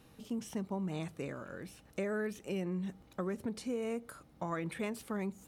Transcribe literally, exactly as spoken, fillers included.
Making simple math errors, errors in arithmetic or in transferring